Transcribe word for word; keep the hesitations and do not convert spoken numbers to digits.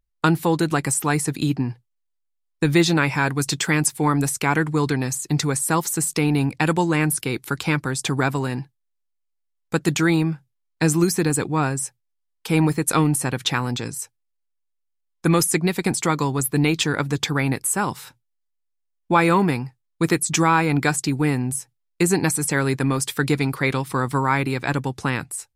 unfolded like a slice of Eden. The vision I had was to transform the scattered wilderness into a self-sustaining, edible landscape for campers to revel in. But the dream, as lucid as it was, came with its own set of challenges. The most significant struggle was the nature of the terrain itself. Wyoming, with its dry and gusty winds, isn't necessarily the most forgiving cradle for a variety of edible plants.